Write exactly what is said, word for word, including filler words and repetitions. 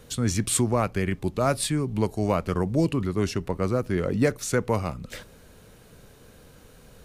зіпсувати репутацію, блокувати роботу для того, щоб показати, як все погано.